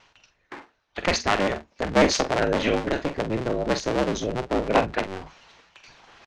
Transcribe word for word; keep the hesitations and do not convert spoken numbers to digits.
Aquesta àrea també és separada geogràficament de la resta de la zona pel Gran Canyó.